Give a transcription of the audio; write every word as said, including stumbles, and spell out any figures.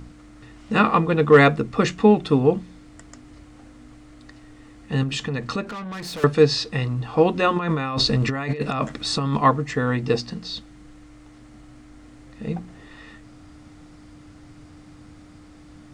Now I'm going to grab the push-pull tool, and I'm just going to click on my surface and hold down my mouse and drag it up some arbitrary distance. Okay.